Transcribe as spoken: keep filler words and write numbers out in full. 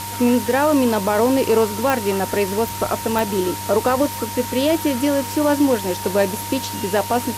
Минздрава, Минобороны и Росгвардии на производство автомобилей. Руководство предприятия делает все возможное, чтобы обеспечить безопасность